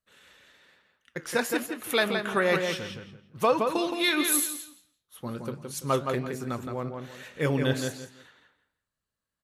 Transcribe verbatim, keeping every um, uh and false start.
Excessive phlegm creation. Vocal use. It's one of them. Smoking is another one. Illness.